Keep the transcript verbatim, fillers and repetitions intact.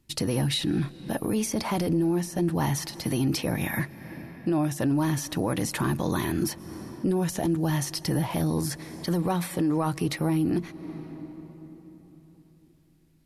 to the ocean, but Reese had headed north and west to the interior. North and west toward his tribal lands. North and west to the hills, to the rough and rocky terrain.